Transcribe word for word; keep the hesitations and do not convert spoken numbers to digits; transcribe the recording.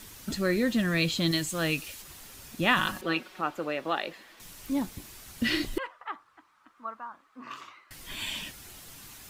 to where your generation is like, yeah, like pot's a way of life. Yeah. What about it?